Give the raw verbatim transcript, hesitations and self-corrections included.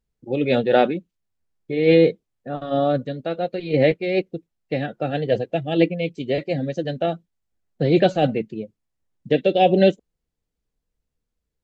भूल गया हूँ जरा अभी कि अ, जनता का तो ये है कि कुछ कहा कहा नहीं जा सकता। हाँ लेकिन एक चीज है कि हमेशा जनता सही का साथ देती है। जब तक आपने